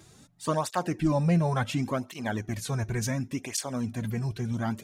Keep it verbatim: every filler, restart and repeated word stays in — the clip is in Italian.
Sono state più o meno una cinquantina le persone presenti che sono intervenute durante